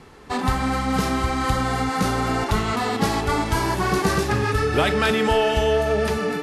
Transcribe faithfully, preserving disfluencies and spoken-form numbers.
Like many more